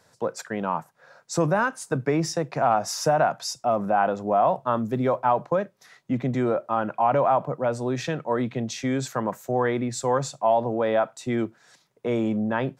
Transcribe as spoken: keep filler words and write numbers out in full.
split screen off. So that's the basic uh, setups of that as well. Um, video output, you can do a, an auto output resolution, or you can choose from a four eighty source all the way up to a